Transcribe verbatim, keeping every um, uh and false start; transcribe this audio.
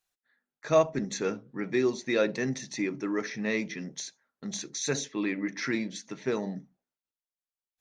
Carpenter reveals the identity of the Russian agents and successfully retrieves the film.